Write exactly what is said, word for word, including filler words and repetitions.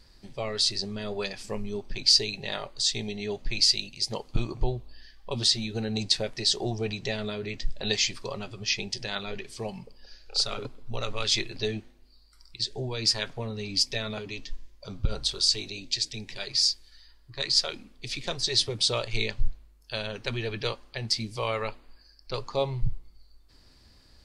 viruses and malware from your P C. Now, assuming your P C is not bootable, obviously you're going to need to have this already downloaded unless you've got another machine to download it from. So what I advise you to do is always have one of these downloaded and burnt to a C D just in case. Okay, so if you come to this website here, uh, w w w dot antivira dot com,